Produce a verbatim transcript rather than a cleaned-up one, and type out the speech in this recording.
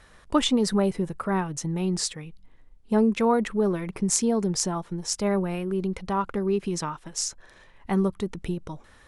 Pushing his way through the crowds in Main Street, young George Willard concealed himself in the stairway leading to Doctor Reefy's office and looked at the people.